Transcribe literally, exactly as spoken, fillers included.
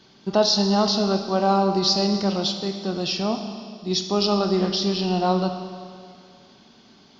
En tal senyal s'adequarà el disseny que respecte d'això disposa la Direcció General de